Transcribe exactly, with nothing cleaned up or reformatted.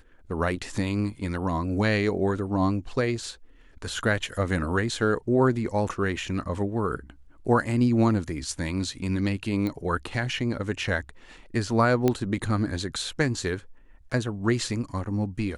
the right thing in the wrong way or the wrong place, the scratch of an eraser or the alteration of a word, or any one of these things in the making or cashing of a check is liable to become as expensive as a racing automobile.